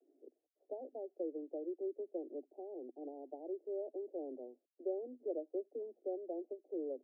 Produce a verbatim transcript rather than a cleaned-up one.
Start by saving thirty-three percent with Prime on our body care and candles. Then get a fifteen stem bunch of tulips.